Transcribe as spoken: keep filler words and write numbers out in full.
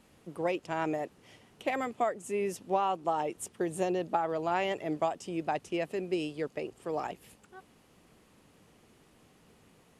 great time at Cameron Park Zoo's Wild Lights, presented by Reliant and brought to you by T F M B, your paint for life.